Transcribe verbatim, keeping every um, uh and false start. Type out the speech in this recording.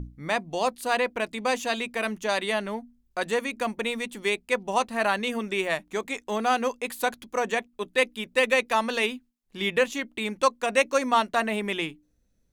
ਮੈਂ ਬਹੁਤ ਸਾਰੇ ਪ੍ਰਤਿਭਾਸ਼ਾਲੀ ਕਰਮਚਾਰੀਆਂ ਨੂੰ ਅਜੇ ਵੀ ਕੰਪਨੀ ਵਿੱਚ ਵੇਖ ਕੇ ਬਹੁਤ ਹੈਰਾਨੀ ਹੁੰਦੀ ਹੈ ਕਿਉਂਕਿ ਉਨ੍ਹਾਂ ਨੂੰ ਇੱਕ ਸਖ਼ਤ ਪ੍ਰੋਜੈਕਟ ਉੱਤੇ ਕੀਤੇ ਗਏ ਕੰਮ ਲਈ ਲੀਡਰਸ਼ਿਪ ਟੀਮ ਤੋਂ ਕਦੇ ਕੋਈ ਮਾਨਤਾ ਨਹੀਂ ਮਿਲੀ।